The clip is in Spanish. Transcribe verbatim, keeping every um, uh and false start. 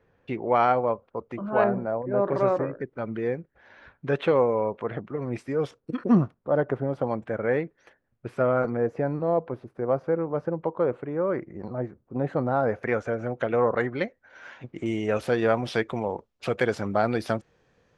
Chihuahua o Ay, Tijuana, qué una cosa así horror. que también. De hecho, por ejemplo, mis tíos, ahora que fuimos a Monterrey, estaban, me decían, no, pues este va a ser, va a ser un poco de frío y no, hay- no hizo nada de frío, o sea, hace un calor horrible. Y, o sea, llevamos ahí como suéteres en bando y